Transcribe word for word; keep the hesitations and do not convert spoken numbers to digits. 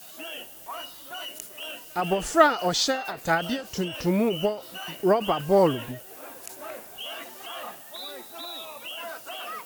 Abofra ohye atade tuntumu bo rubber ball bi.